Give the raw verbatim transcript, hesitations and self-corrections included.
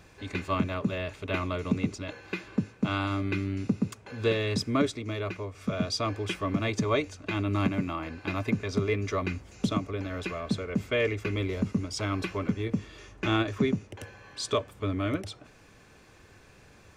you can find out there for download on the internet. Um, there's mostly made up of uh, samples from an eight oh eight and a nine oh nine, and I think there's a Lindrum sample in there as well, so they're fairly familiar from a sounds point of view. Uh, if we stop for the moment,